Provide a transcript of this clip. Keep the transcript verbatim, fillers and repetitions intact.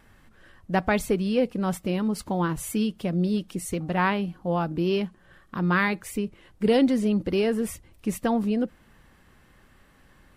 da parceria que nós temos com a S I C, a M I C, Sebrae, O A B, a Marx, grandes empresas que estão vindo